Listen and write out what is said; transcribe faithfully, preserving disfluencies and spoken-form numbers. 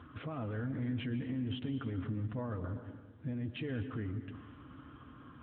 "Father," answered indistinctly from the parlor. Then a chair creaked.